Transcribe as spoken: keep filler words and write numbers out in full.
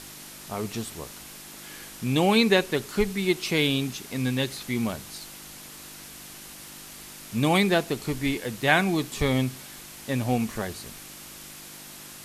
I would just look. Knowing that there could be a change in the next few months. Knowing that there could be a downward turn in home pricing.